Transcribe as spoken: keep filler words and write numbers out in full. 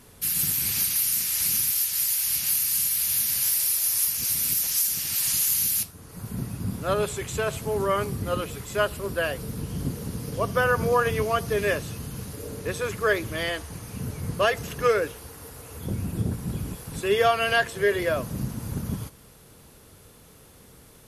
Another successful run, another successful day. What better morning you want than this? This is great, man. Life's good. See you on the next video.